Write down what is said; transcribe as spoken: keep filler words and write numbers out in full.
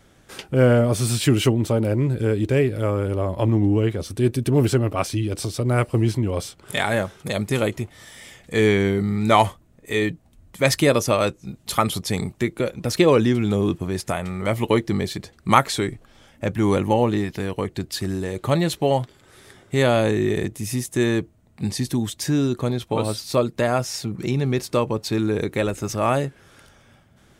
Øh, og så, så situationen så en anden øh, i dag, øh, eller om nogle uger, ikke? Altså det, det, det må vi simpelthen bare sige, at så, sådan er præmissen jo også. Ja, ja, jamen det er rigtigt. Øh, nå, øh, hvad sker der så af transferting? Det gør, der sker jo alligevel noget ude på Vestegnen, i hvert fald rygtemæssigt. Maxø er blevet alvorligt øh, rygtet til øh, Konjaspor. Her øh, de sidste, den sidste uges tid, Konjaspor har solgt deres ene midtstopper til øh, Galatasaray.